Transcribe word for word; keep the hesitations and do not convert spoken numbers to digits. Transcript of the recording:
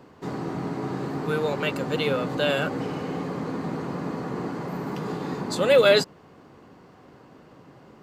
we won't make a video of that. So anyways,